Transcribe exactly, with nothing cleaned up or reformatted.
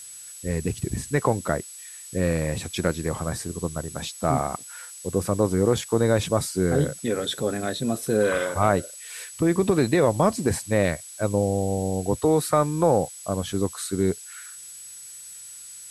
えー、できてですね、今回、えー、シャチラジでお話しすることになりました。うん、後藤さんどうぞよろしくお願いします。はい、よろしくお願いします。はい。ということで、ではまずですね、あのー、後藤さんの、あの、所属する、